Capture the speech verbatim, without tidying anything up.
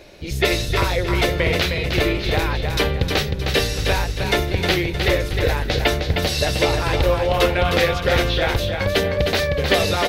He says I remain division. That is the greatest plan. That's why I don't want no destruction, because I